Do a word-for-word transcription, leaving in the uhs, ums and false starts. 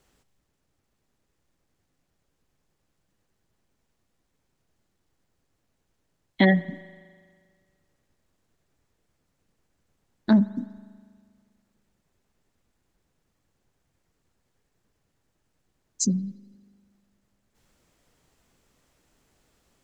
Ah, hum. Sim.